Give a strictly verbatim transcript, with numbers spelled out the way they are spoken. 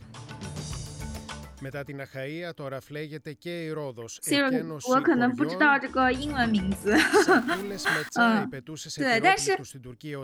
μετά την Αχαΐα τώρα φλέγεται και η Ρόδος. 我可能不知道这个英文名字。Σακούλες με τσάι πετούσε σε πυρόπληκτους στην Τουρκία.